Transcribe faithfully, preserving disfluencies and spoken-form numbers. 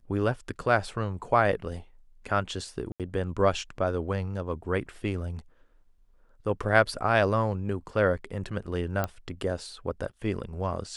We left the classroom quietly, conscious that we had been brushed by the wing of a great feeling, though perhaps I alone knew Cleric intimately enough to guess what that feeling was.